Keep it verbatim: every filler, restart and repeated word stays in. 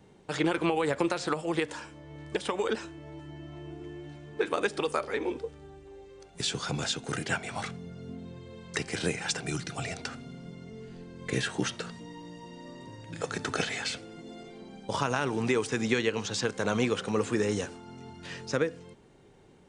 Imaginar cómo voy a contárselo a Julieta y a su abuela. Les va a destrozar, Raimundo. Eso jamás ocurrirá, mi amor. Te querré hasta mi último aliento. Que es justo lo que tú querrías. Ojalá algún día usted y yo lleguemos a ser tan amigos como lo fui de ella. ¿Sabe?